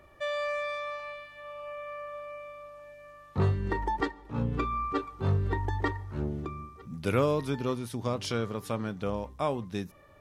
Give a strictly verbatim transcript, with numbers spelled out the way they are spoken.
Drodzy, drodzy słuchacze, wracamy do audycji